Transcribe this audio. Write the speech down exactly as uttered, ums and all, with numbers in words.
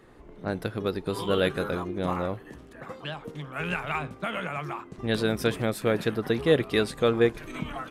Ale to chyba tylko z daleka tak wyglądał. Nie, że coś miał, słuchajcie, do tej gierki, aczkolwiek